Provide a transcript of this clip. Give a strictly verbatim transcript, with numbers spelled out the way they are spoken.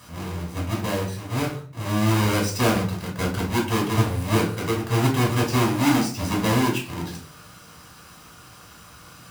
выгибаясь вверх, не растянута такая, как будто вот он вверх, как будто он хотел вылезти из оболочки.